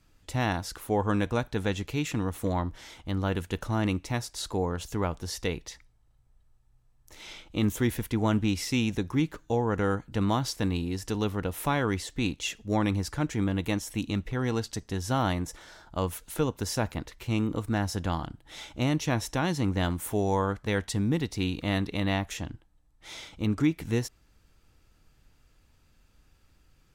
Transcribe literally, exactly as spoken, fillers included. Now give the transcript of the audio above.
task for her neglect of education reform in light of declining test scores throughout the state. In three fifty-one B C, the Greek orator Demosthenes delivered a fiery speech warning his countrymen against the imperialistic designs of Philip the Second, king of Macedon, and chastising them for their timidity and inaction. In Greek, this